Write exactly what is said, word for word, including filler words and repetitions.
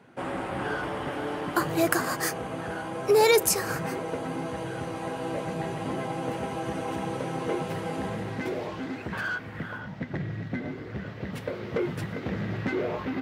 あれがネルちゃん。